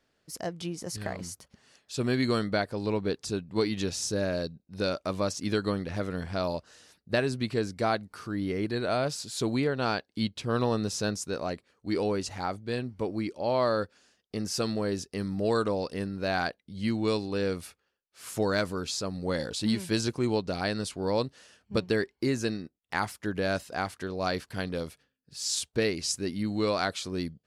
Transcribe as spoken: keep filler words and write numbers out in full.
of Jesus yeah. Christ. So maybe going back a little bit to what you just said, the of us either going to heaven or hell, that is because God created us. So we are not eternal in the sense that like we always have been, but we are in some ways immortal in that you will live forever somewhere. So you mm. physically will die in this world, but mm. there is an after death, after life kind of space that you will actually